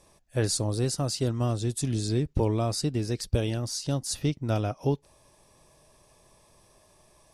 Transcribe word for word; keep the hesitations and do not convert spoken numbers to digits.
Elles sont essentiellement utilisées pour lancer des expériences scientifiques dans la haute